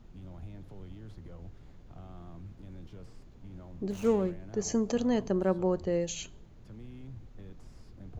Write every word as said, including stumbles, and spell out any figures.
Джой, ты с интернетом работаешь.